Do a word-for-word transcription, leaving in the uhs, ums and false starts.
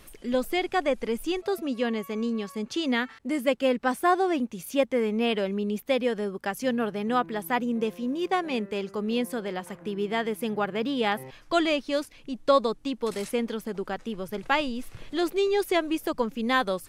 los cerca de trescientos millones de niños en China, desde que el pasado veintisiete de enero el Ministerio de Educación ordenó aplazar indefinidamente el comienzo de las actividades en guarderías, colegios y todo tipo de centros educativos del país, los niños se han visto confinados